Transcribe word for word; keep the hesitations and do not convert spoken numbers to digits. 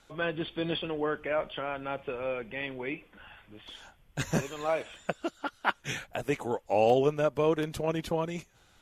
Man, just finishing a workout, trying not to uh, gain weight. Just living life. I think we're all in that boat in twenty twenty.